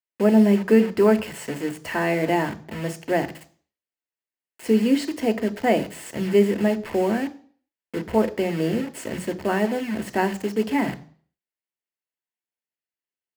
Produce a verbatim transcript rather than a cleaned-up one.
One of my good Dorcases is tired out and must rest. So you shall take her place and visit my poor, report their needs, and supply them as fast as we can."